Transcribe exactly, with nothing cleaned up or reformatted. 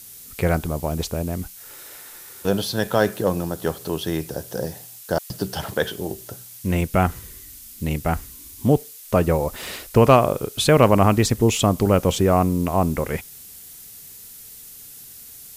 kerääntymään vain entistä enemmän. Käytännössä ne kaikki ongelmat johtuu siitä, että ei käytetty tarpeeksi uutta. Niinpä, niinpä. Mutta joo. Tuota, seuraavanahan Disney Plussaan tulee tosiaan Andori.